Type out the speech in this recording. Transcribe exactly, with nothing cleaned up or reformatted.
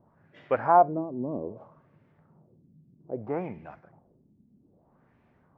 but have not love, I gain nothing.